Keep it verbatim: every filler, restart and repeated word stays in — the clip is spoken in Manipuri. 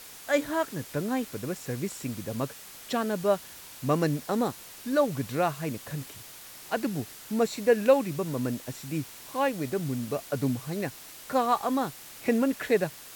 ꯑꯩꯍꯥꯛꯅ ꯇꯉꯥꯏꯐꯗꯕ ꯁꯔꯚꯤꯁꯁꯤꯡꯒꯤꯗꯃꯛ ꯆꯥꯟꯅꯕ ꯃꯃꯟ ꯑꯃ ꯂꯧꯒꯗ꯭ꯔꯥ ꯍꯥꯏꯅ ꯈꯟꯈꯤ, ꯑꯗꯨꯕꯨ ꯃꯁꯤꯗ ꯂꯧꯔꯤꯕ ꯃꯃꯟ ꯑꯁꯤꯗꯤ ꯍꯥꯏꯋꯦꯗ ꯃꯨꯟꯕ ꯑꯗꯨꯝ ꯍꯥꯏꯅ ꯀꯥ ꯑꯃ ꯍꯦꯟꯃꯟꯈ꯭ꯔꯦꯗꯥ!